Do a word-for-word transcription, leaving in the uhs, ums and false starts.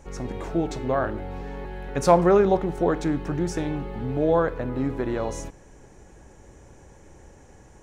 something cool to learn. And so I'm really looking forward to producing more and new videos